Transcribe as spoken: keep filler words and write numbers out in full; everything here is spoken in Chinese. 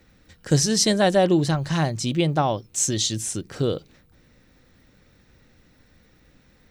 可是现在在路上看，即便到此时此刻，